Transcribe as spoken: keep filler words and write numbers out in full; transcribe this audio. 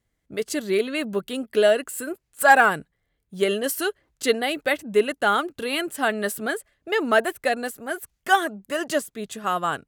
مےٚ چھ railway booking clerk سٕنٛز ژران ییٚلہ نہٕ سہ چنئی پیٹھٕ دلہ تام ٹرٛین ژھانٛڈنس منٛز مےٚ مدد کرنس منٛز کانٛہہ دلچسپی چھ ہاوان۔